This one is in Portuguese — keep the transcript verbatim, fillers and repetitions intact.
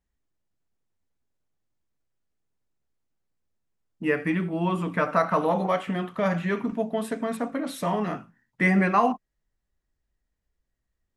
E é perigoso, que ataca logo o batimento cardíaco e, por consequência, a pressão, né? Terminal